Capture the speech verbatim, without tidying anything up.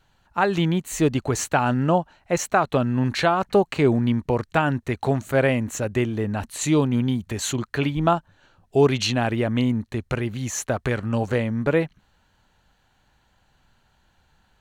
All'inizio di quest'anno è stato annunciato che un'importante conferenza delle Nazioni Unite sul clima, originariamente prevista per novembre,